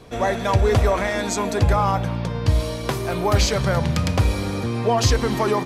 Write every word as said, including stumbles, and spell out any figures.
Right now, wave your hands unto God and worship Him. Worship Him for your